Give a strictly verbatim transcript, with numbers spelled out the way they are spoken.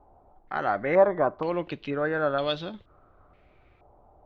A la verga, todo lo que tiró ahí a la lava esa.